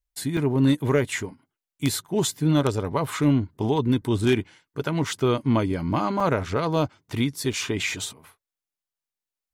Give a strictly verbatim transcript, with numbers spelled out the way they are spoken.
инициированы врачом, искусственно разорвавшим плодный пузырь, потому что моя мама рожала тридцать шесть часов.